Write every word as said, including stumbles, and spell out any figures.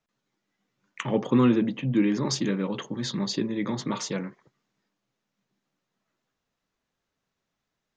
En reprenant les habitudes de l'aisance, il avait retrouvé son ancienne élégance martiale.